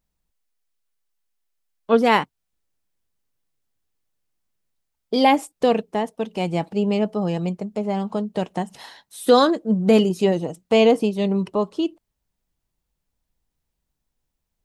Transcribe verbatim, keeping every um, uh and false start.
O sea, las tortas, porque allá primero, pues obviamente empezaron con tortas, son deliciosas, pero sí son un poquito.